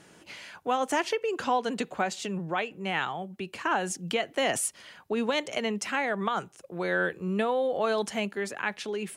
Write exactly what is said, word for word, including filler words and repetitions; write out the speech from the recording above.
Well, it's actually being called into question right now because, get this, we went an entire month where no oil tankers actually